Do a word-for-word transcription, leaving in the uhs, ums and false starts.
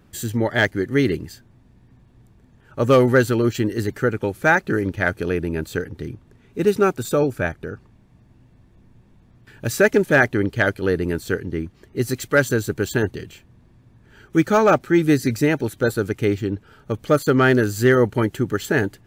produces more accurate readings. Although resolution is a critical factor in calculating uncertainty, it is not the sole factor. A second factor in calculating uncertainty is expressed as a percentage. Recall our previous example specification of plus or minus zero point two percent